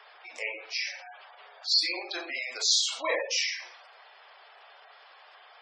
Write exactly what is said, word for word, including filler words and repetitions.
the H, seemed to be the switch